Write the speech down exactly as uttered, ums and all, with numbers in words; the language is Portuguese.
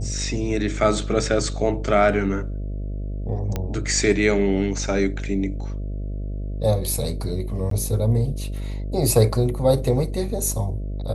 Sim, ele faz o processo contrário, né? Do Uhum. que seria um ensaio clínico. É, o ensaio clínico não necessariamente. E o ensaio clínico vai ter uma intervenção.